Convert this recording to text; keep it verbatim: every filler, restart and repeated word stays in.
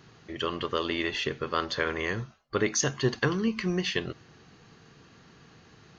under the leadership of Antonio, but accepted only commissions